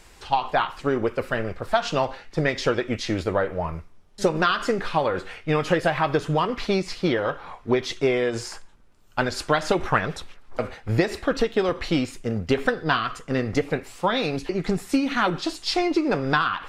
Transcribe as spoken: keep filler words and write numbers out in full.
talk that through with the framing professional to make sure that you choose the right one. So mats and colors. You know, Trace, I have this one piece here, which is an espresso print of this particular piece in different mats and in different frames. You can see how just changing the mat